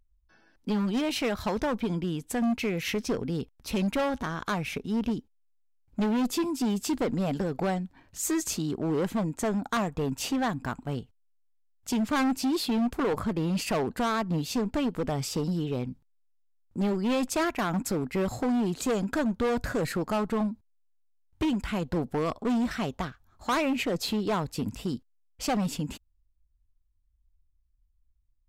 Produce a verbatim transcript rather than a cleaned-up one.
纽约市猴痘病例增至十九例，全州达二十一例。纽约经济基本面乐观，私企五月份增 二点七万岗位。警方急寻布鲁克林首抓女性被捕的嫌疑人。纽约家长组织呼吁建更多特殊高中。病态赌博危害大，华人社区要警惕。下面请听。